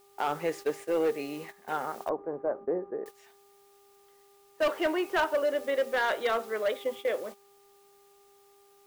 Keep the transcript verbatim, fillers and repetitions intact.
um, his facility uh, opens up visits. So can we talk a little bit about y'all's relationship with